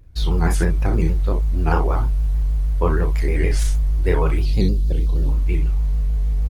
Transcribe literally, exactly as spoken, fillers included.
Es un asentamiento náhua, por lo que es de origen precolombino.